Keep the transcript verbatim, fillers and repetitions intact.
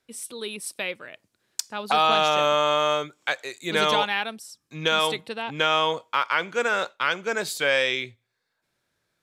least favorite? That was a um, question. Um, you was know, it John Adams? No, stick to that. No, I, I'm gonna, I'm gonna say,